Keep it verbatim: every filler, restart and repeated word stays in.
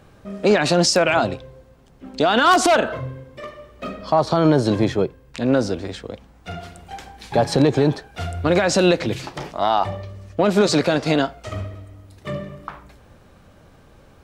اي عشان السعر عالي. يا ناصر خلاص خلينا ننزل فيه شوي. ننزل فيه شوي. قاعد تسلك لي انت؟ ما انا قاعد اسلك لك. اه وين الفلوس اللي كانت هنا؟